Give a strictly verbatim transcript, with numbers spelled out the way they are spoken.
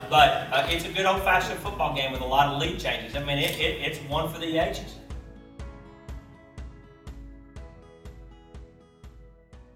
But uh, it's a good old-fashioned football game with a lot of lead changes. I mean, it, it, it's one for the ages.